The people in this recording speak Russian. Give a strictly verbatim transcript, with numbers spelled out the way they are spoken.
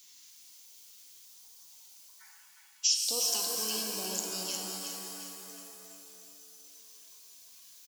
Что такое молния?